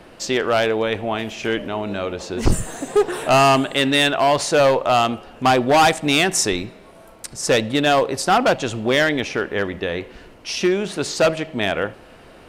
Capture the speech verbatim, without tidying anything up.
See it right away, Hawaiian shirt, no one notices. um, and then also, um, my wife, Nancy, said, you know, it's not about just wearing a shirt every day. Choose the subject matter